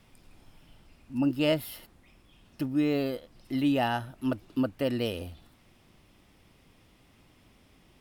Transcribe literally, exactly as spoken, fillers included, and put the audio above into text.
Mengges twe lia metele.